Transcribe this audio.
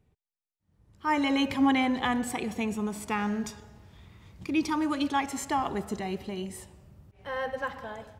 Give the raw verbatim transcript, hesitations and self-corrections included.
Hi Lily, come on in and set your things on the stand. Can you tell me what you'd like to start with today, please? Uh, the Vakai.